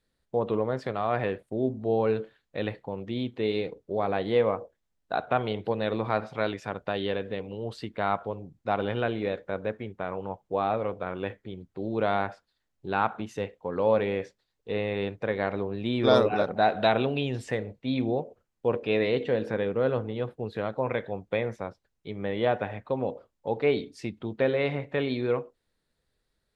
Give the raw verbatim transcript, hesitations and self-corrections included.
como tú lo mencionabas, el fútbol, el escondite o a la lleva. Ta- También ponerlos a realizar talleres de música, pon- darles la libertad de pintar unos cuadros, darles pinturas, lápices, colores, eh, entregarle un libro, Claro, da- claro. da- darle un incentivo, porque de hecho el cerebro de los niños funciona con recompensas inmediatas. Es como, ok, si tú te lees este libro,